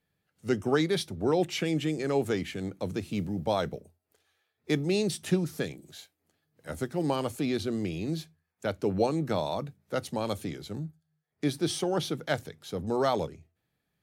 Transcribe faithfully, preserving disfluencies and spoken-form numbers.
the greatest world-changing innovation of the Hebrew Bible. It means two things. Ethical monotheism means that the one God, that's monotheism, is the source of ethics, of morality.